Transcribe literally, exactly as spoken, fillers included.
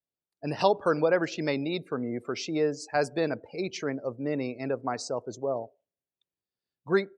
and help her in whatever she may need from you, for she is has been a patron of many and of myself as well. Greet